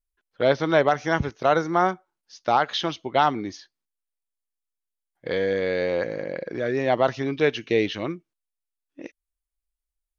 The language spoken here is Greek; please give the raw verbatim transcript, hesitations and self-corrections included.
Τουλάχιστον να υπάρχει ένα φιλτράρισμα στα actions που κάνεις. Ε, δηλαδή να υπάρχει το education,